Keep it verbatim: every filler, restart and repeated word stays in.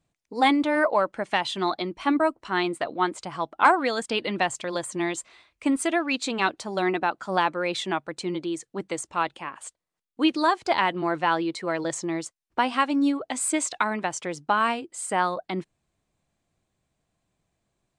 lender or professional in Pembroke Pines that wants to help our real estate investor listeners, consider reaching out to learn about collaboration opportunities with this podcast. We'd love to add more value to our listeners by having you assist our investors buy, sell, and